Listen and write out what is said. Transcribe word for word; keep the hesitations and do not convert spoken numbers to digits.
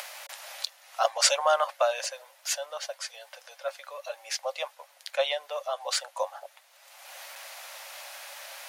Ambos hermanos padecen sendos accidentes de tráfico al mismo tiempo, cayendo ambos en coma.